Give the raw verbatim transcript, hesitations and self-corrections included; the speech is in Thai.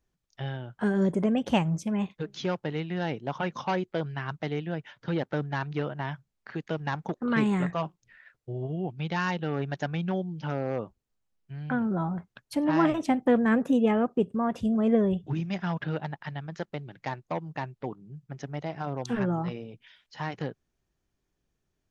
เออเออจะได้ไม่แข็งใช่ไหมเธอเคี่ยวไปเรื่อยๆแล้วค่อยๆเติมน้ำไปเรื่อยๆเธออย่าเติมน้ำเยอะนะคือเติมน้ำคลุกทำไมอ่ะคลิกแล้วก็โอ้ไม่ได้เลยมันจะไม่นุ่มเธออืมอ้าวเหรอฉันนึใช่ กว่าให้ฉันเติมน้ำทีเดียวแล้วปิดหม้อทิ้งไว้เลยอุ้ยไม่เอาเธออันอันนั้นมันจะเป็นเหมือนการต้มการตุ๋นมันจะไม่ได้อารมณ์อ้าวเหรอฮังเลใช่เธอ